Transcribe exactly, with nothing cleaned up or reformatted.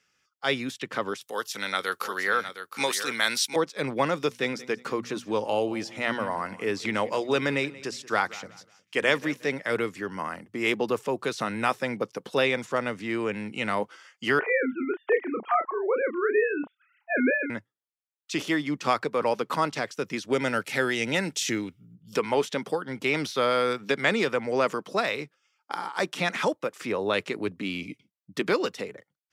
I used to cover sports in another career, another career, mostly men's sports. And one of the things that coaches will always hammer on is, you know, eliminate distractions. Get everything out of your mind. Be able to focus on nothing but the play in front of you and, you know, your hands and mistaking the puck or whatever it is. And then to hear you talk about all the context that these women are carrying into the most important games uh, that many of them will ever play, uh, I can't help but feel like it would be debilitating.